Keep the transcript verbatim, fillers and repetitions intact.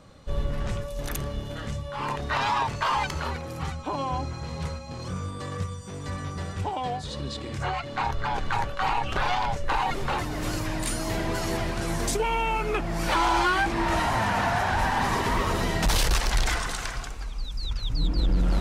It's just gonna escape. Swan!